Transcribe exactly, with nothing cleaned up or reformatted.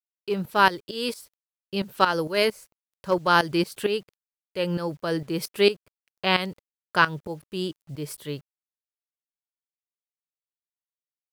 Imphal is, Imphal west, Thoubal district, Tengnoupal district and Kangpokpi district.